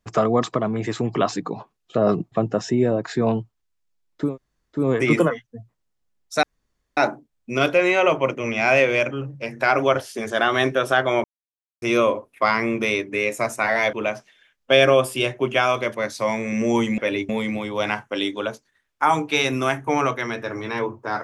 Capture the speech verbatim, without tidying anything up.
Star Wars para mí sí es un clásico. O sea, fantasía, de acción. ¿Tú, tú, tú Sí, te la sí. viste? O sea, no he tenido la oportunidad de ver Star Wars, sinceramente, o sea, como he sido fan de, de esa saga de películas, pero sí he escuchado que pues son muy, muy, muy muy buenas películas, aunque no es como lo que me termina de gustar.